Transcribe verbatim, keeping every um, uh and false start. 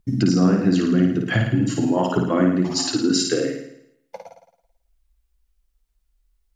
design has remained the pattern for marker bindings to this day.